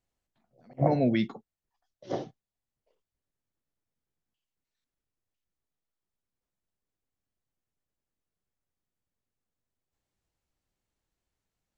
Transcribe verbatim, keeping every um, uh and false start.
Mismo me ubico.